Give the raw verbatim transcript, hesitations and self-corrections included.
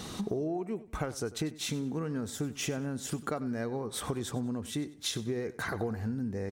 오육팔사 제 친구는요 술 취하면 술값 내고 소리 소문 없이 집에 가곤 했는데